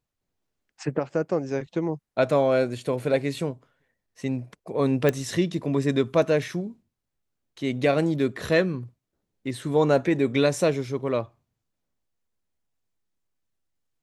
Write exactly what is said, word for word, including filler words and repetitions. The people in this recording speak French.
C'est tarte tatin directement. Attends, euh, je te refais la question. C'est une, une pâtisserie qui est composée de pâte à choux, qui est garnie de crème et souvent nappée de glaçage au chocolat.